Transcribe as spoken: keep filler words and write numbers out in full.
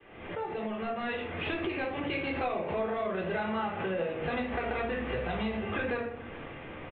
Prawda, można znaleźć wszystkie gatunki, jakie są. Horrory, dramaty. Tam jest taka tradycja, tam jest ukryte